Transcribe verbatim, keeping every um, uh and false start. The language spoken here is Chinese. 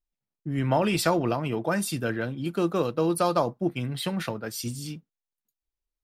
与毛利小五郎有关系的人一个个都遭到不明凶手的袭击。